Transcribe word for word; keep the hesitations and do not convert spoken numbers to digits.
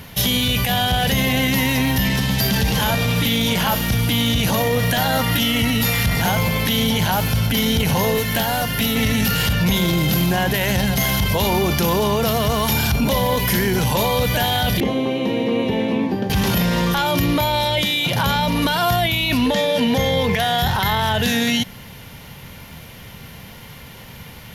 光るハッピーハッピーホタピハッピーハッピーホタピみんなで踊ろう僕ホタピ甘い甘い桃があるよ